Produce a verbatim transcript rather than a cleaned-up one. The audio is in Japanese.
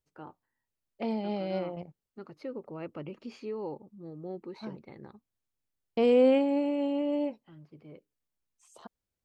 か。えだから、え、なんか中国はやっぱ歴史をもう猛プッシュはい。みたいなええ、感じで。さ